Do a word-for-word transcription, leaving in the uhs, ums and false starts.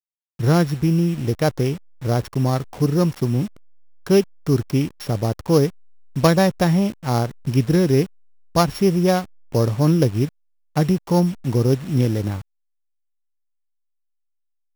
ᱨᱟᱡᱽᱵᱤᱱᱤ ᱞᱮᱠᱟᱛᱮ ᱨᱟᱡᱽᱠᱩᱢᱟᱨ ᱠᱷᱩᱨᱨᱚᱢ ᱥᱩᱢᱩᱝ ᱠᱟᱹᱪ ᱛᱩᱨᱠᱤ ᱥᱟᱵᱟᱫ ᱠᱚᱭ ᱵᱟᱰᱟᱭ ᱛᱟᱦᱮᱸ ᱟᱨ ᱜᱤᱫᱽᱨᱟᱹ ᱨᱮ ᱯᱟᱹᱨᱥᱤ ᱨᱮᱭᱟᱜ ᱯᱚᱲᱦᱚᱱ ᱞᱟᱹᱜᱤᱫ ᱟᱹᱰᱤ ᱠᱚᱢ ᱜᱚᱨᱚᱡᱽ ᱧᱮᱞ ᱞᱮᱱᱟ ᱾